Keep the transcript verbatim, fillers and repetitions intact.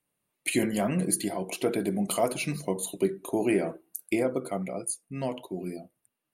Pjöngjang ist die Hauptstadt der Demokratischen Volksrepublik Korea, eher bekannt als Nordkorea.